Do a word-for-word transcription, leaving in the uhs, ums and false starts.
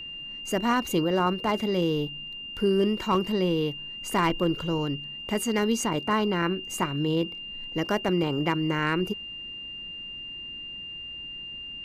สภาพสิ่งแวดล้อมใต้ทะเลพื้นท้องทะเลทรายปนโคลนทัศนวิสัยใต้น้ำสามเมตรแล้วก็ตำแหน่งดำน้ำที่